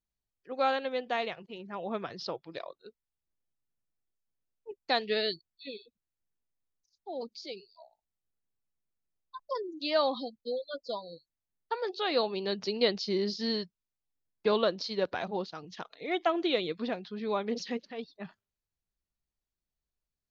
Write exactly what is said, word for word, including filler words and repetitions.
如果要在那边待两天以上，我会蛮受不了的。感觉嗯，附近哦，也有很多那种，他们最有名的景点其实是有冷气的百货商场，因为当地人也不想出去外面晒太阳。